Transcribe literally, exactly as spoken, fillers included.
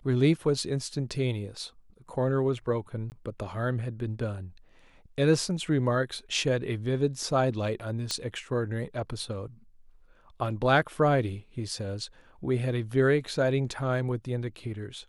Relief was instantaneous. The corner was broken, but the harm had been done. Edison's remarks shed a vivid sidelight on this extraordinary episode. On Black Friday, he says, we had a very exciting time with the indicators.